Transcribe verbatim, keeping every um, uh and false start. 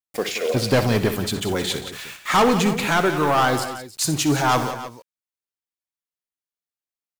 For sure. It's definitely a different situation. How would you categorize, since you have